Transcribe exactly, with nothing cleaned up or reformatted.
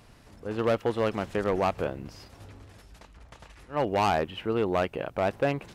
Laser rifles are like my favorite weapons. I don't know why, I just really like it. But I think